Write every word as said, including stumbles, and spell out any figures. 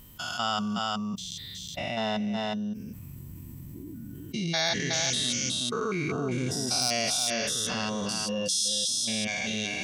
Um, um, and yes.